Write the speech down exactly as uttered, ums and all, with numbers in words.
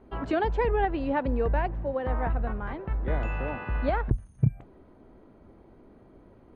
Do you want to trade whatever you have in your bag for whatever I have in mine? Yeah, sure. Yeah?